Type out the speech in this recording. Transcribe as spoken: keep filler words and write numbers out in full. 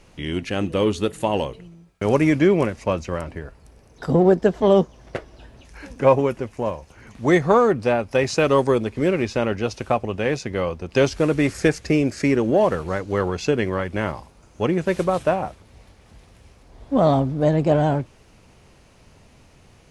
Huge and those that followed. What do you do when it floods around here? Go with the flow. Go with the flow. We heard that they said over in the community center just a couple of days ago that there's going to be fifteen feet of water right where we're sitting right now. What do you think about that? Well, I better get our